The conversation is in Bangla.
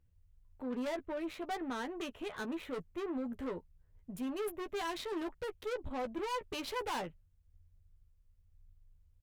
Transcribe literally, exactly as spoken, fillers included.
কুরিয়ার পরিষেবার মান দেখে আমি সত্যিই মুগ্ধ। জিনিস দিতে আসা লোকটা কি ভদ্র আর পেশাদার!